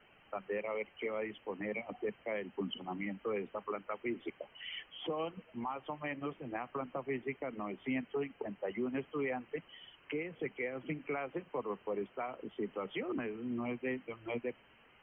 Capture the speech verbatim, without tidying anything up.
Santander a ver qué va a disponer acerca del funcionamiento de esta planta física. Son más o menos en esa planta física novecientos cincuenta y uno estudiantes que se quedan sin clases por, por esta situación. No es de, no es de